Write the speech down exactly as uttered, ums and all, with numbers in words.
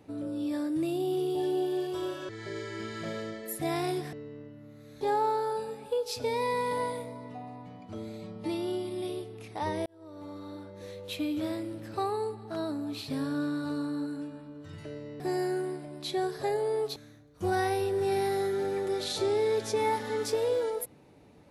有你在，有一切，你离开我，却远空翱翔。很久很久，外面的世界很静。